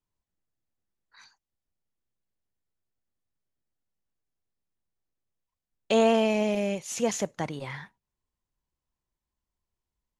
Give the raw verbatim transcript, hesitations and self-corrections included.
Eh, sí aceptaría.